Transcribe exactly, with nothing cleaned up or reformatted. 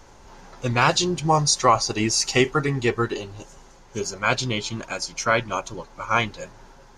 Imagined monstrosities capered and gibbered in his imagination as he tried not to look behind him.